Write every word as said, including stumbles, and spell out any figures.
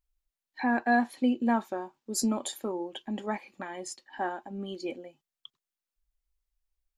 Her earthly lover was not fooled and recognized her immediately.